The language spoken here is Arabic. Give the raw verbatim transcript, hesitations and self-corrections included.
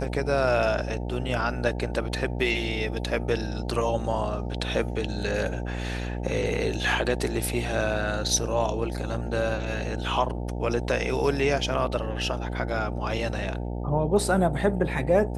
انت كده الدنيا عندك، انت بتحب ايه؟ بتحب الدراما؟ بتحب ال- آه، الحاجات اللي فيها صراع والكلام ده، الحرب؟ ولا انت ايه؟ قول لي ايه عشان اقدر ارشح لك حاجة معينة يعني. هو بص، انا بحب الحاجات